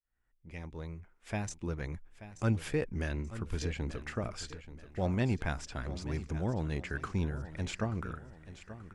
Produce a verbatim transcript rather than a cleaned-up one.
Gambling, fast living, unfit men for positions of trust, while many pastimes leave the moral nature cleaner and stronger.